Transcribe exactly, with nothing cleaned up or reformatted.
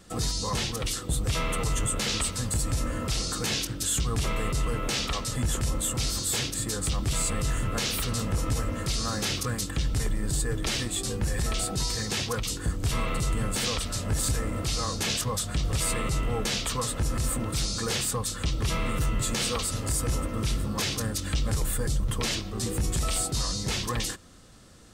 With bar reps, so they can torture us with instinct. Click, it's real when they play. Our peace runs soon for six years. I'm the same, I ain't feeling that way, and I ain't playing. Made his education in their hands and became a weapon. Turned against us, they say God we trust, but say war we trust. And fools and glass us, we believe in Jesus instead of believing my plans. Matter of fact, you torture belief in Jesus, not in your brain.